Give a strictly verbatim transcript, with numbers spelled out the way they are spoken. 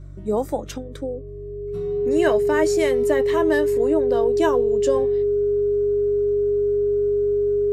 有否冲突？你有发现在他们服用的药物中